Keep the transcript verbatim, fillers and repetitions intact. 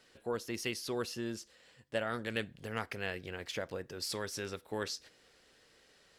Of course, they say sources that aren't going to, they're not going to, you know, extrapolate those sources, of course.